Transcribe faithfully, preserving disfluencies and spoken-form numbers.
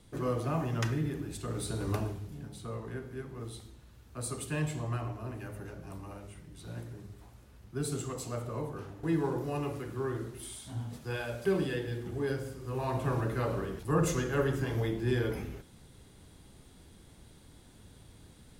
I mean, immediately started sending money. And so it, it was a substantial amount of money. I've forgotten how much exactly. This is what's left over. We were one of the groups that affiliated with the long-term recovery. Virtually everything we did